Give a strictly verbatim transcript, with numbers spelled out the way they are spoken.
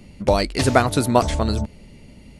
bike is about as much fun as